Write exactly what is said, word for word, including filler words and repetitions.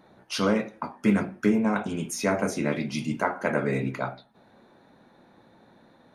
cioè appena appena iniziatasi la rigidità cadaverica.